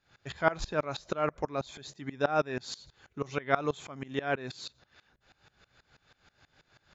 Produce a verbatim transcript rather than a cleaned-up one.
dejarse arrastrar por las festividades, los regalos familiares.